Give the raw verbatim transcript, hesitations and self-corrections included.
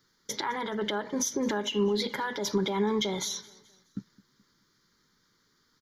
ist einer der bedeutendsten deutschen Musiker des modernen Jazz.